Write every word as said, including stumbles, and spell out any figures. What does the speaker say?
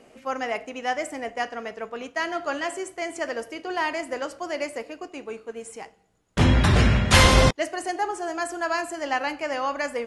Informe de actividades en el Teatro Metropolitano con la asistencia de los titulares de los poderes ejecutivo y judicial. Les presentamos además un avance del arranque de obras de